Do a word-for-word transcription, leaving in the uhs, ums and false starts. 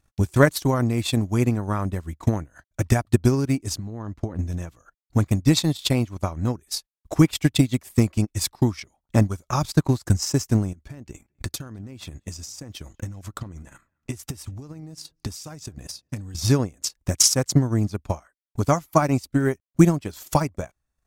With threats to our nation waiting around every corner, adaptability is more important than ever. When conditions change without notice, quick strategic thinking is crucial, and with obstacles consistently impending, determination is essential in overcoming them. It's this willingness, decisiveness, and resilience that sets Marines apart. With our fighting spirit, we don't just fight back,